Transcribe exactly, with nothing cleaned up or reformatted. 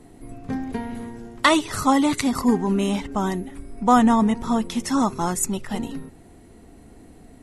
ای خالق خوب و مهربان، با نام پاک تو آغاز می کنیم.